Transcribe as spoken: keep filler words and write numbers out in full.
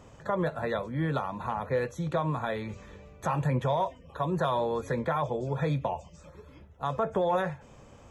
今日係由於南下嘅資金係暫停咗，咁就成交好稀薄。啊，不過咧。